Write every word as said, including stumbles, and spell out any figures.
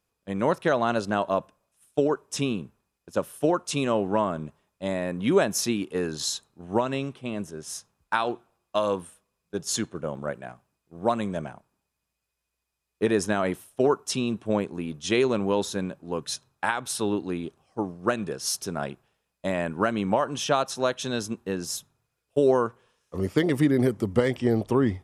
And North Carolina is now up fourteen. It's a fourteen oh run, and U N C is running Kansas out of the Superdome right now, running them out. It is now a fourteen-point lead. Jalen Wilson looks absolutely horrendous tonight, and Remy Martin's shot selection is is poor. I mean, think if he didn't hit the bank in three.